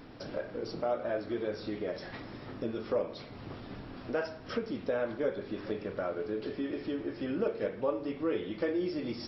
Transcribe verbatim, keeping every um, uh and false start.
It's about as good as you get in the front. And that's pretty damn good if you think about it. If you, if you, if you look at one degree, you can easily